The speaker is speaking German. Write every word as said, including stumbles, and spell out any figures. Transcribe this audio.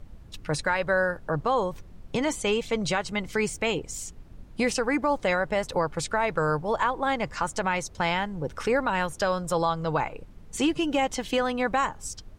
prescriber, or both in a safe and judgment-free space. Your Cerebral therapist or prescriber will outline a customized plan with clear milestones along the way, so you can get to feeling your best.